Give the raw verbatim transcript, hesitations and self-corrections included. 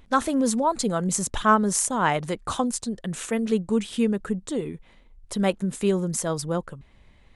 Nothing was wanting on Missus Palmer's side that constant and friendly good humour could do to make them feel themselves welcome.